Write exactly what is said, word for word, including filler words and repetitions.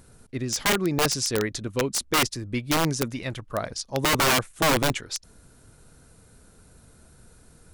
It is hardly necessary to devote space to the beginnings of the enterprise, although they are full of interest.